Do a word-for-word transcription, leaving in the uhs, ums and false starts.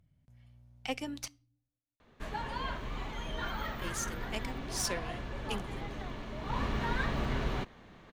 Egham Tower, based in Egham, Surrey, England.